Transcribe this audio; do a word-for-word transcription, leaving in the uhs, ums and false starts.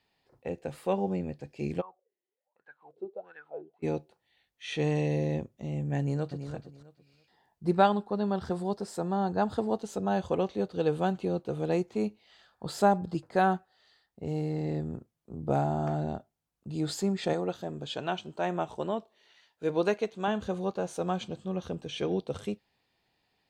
את הפורומים, את הקהילות, את הקבוצות הרלוונטיות שמעניינות אתכם. דיברנו קודם על חברות השמה, גם חברות השמה יכולות להיות רלוונטיות, אבל הייתי עושה בדיקה בגיוסים שהיו לכם בשנה, שנתיים האחרונות, ובודקת מהם חברות ההשמה שנתנו לכם את השירות הכי